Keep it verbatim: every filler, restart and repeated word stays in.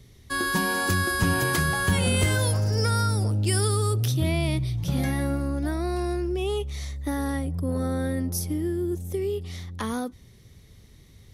One, two, three, I'll